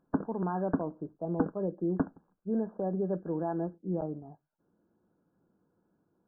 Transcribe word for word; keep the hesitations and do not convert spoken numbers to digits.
formada pel sistema operatiu i una sèrie de programes i eines.